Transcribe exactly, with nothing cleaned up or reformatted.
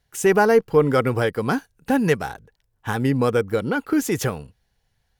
सेवालाई फोन गर्नुभएकोमा धन्यवाद। हामी मद्दत गर्न खुसी छौँ।